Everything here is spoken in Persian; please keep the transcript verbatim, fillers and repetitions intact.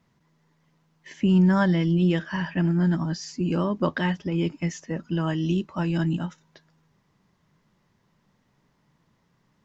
فینال لیگ قهرمانان آسیا با قتل یک استقلالی پایان یافت.